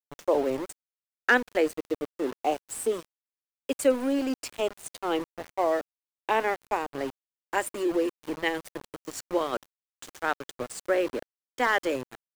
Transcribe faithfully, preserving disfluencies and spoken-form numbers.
control wins and plays with Liverpool F C. It's a really tense time for her and her family as they await the announcement of the squad to travel to Australia. Dad Eamon